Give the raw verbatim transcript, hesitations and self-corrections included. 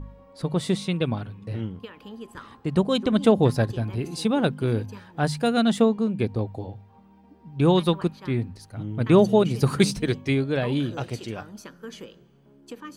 そこ出身でもあるんで、うん、でどこ行っても重宝されたんで、しばらく足利の将軍家とこう両属っていうんですか、うんまあ、両方に属してるっていうぐらい明智が